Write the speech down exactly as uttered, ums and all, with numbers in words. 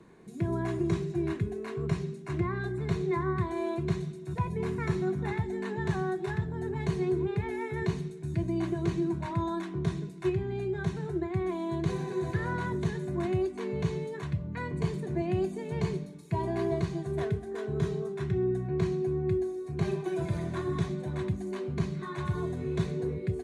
No, I need you now tonight. Let me have the pleasure of your caressing hands. Let me know you want the feeling of romance. I'm just waiting, anticipating. Gotta let yourself go. I don't see how we